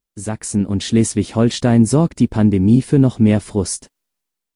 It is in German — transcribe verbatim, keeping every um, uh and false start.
Sachsen und Schleswig-Holstein sorgt die Pandemie für noch mehr Frust.